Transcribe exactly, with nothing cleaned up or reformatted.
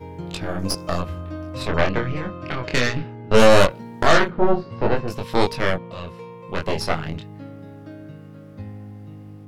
terms of surrender here. Okay. The articles, so this is the full term of what they signed.